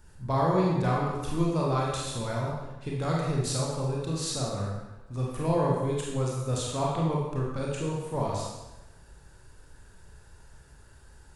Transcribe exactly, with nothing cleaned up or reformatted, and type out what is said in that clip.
Burrowing down through the light soil, he dug himself a little cellar, the floor of which was the stratum of perpetual frost.